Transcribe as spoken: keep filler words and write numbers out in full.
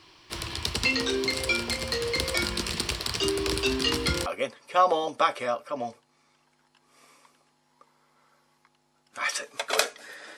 Again, come on, back out, come on. That's it, got it.